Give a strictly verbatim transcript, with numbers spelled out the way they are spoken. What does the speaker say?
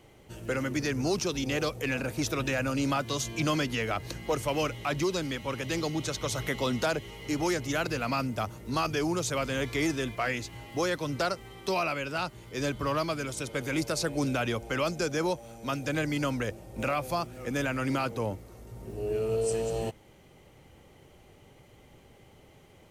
Pero me piden mucho dinero en el registro de anonimatos y no me llega. Por favor, ayúdenme porque tengo muchas cosas que contar y voy a tirar de la manta. Más de uno se va a tener que ir del país. Voy a contar toda la verdad en el programa de los especialistas secundarios, pero antes debo mantener mi nombre, Rafa, en el anonimato.